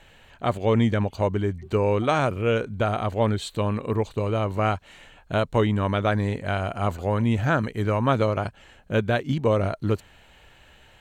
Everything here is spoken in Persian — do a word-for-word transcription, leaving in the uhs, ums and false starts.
افغانی در مقابل دلار در افغانستان رخ داده و پایین آمدن افغانی هم ادامه داره. در این باره لطف